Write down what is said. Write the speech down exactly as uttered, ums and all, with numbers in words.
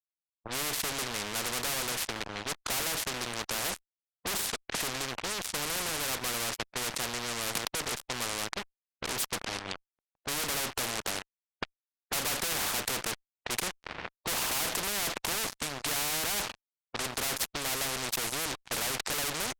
वो शिवलिंग नहीं, नर्मदा वाला शिवलिंग नहीं, जो काला शिवलिंग होता है उस शिवलिंग को सोने में अगर आप मरवा सकते हो, चांदी में मरवा सकते हो तो उसको मरवा के तो उसको पहनिए, तो ये बड़ा उत्तम होता है। अब आते हैं हाथों तक, ठीक है। तो हाथ में आपको ग्यारह रुद्राक्ष की माला होनी चाहिए, राइट साइड में